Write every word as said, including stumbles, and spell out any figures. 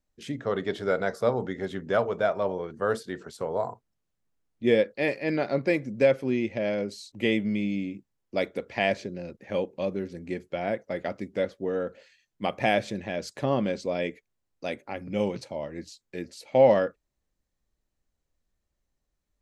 cheat code to get you that next level because you've dealt with that level of adversity for so long. Yeah, and, and I think definitely has gave me like the passion to help others and give back. Like I think that's where my passion has come, as like like I know it's hard. It's it's hard.